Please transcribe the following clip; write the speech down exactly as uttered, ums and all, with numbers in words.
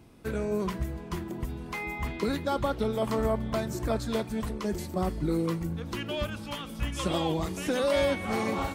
With a bottle of rum and scotch, let it mix my blood. If you know this one, sing along. Someone save me.